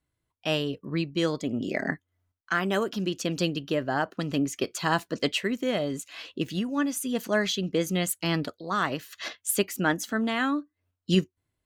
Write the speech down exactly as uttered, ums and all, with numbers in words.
a rebuilding year. I know it can be tempting to give up when things get tough, but the truth is, if you want to see a flourishing business and life six months from now, you've